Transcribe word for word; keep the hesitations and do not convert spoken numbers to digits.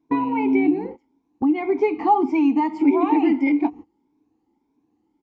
No, we didn't. We never did cozy. That's we right. We never did.